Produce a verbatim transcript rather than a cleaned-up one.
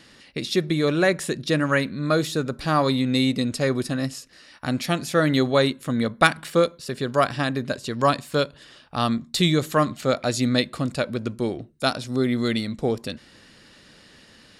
It should be your legs that generate most of the power you need in table tennis, and transferring your weight from your back foot, so if you're right-handed, that's your right foot, um, to your front foot as you make contact with the ball. That's really, really important.